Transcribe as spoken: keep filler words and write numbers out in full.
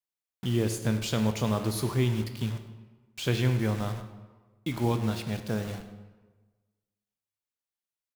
Jestem przemoczona do suchej nitki, przeziębiona i głodna śmiertelnie.